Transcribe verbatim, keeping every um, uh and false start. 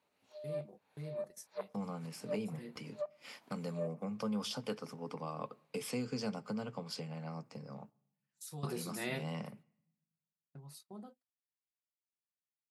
ウェイモ、ウェイモですね。そうなんです。ウェイモっていう。なんでもう本当におっしゃってたことが エスエフ じゃなくなるかもしれないなっていうのはそうですありますね。ね。でもそうなっ